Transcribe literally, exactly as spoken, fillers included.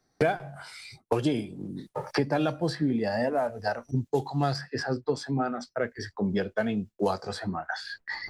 Oye, ¿qué tal la posibilidad de alargar un poco más esas dos semanas para que se conviertan en cuatro semanas?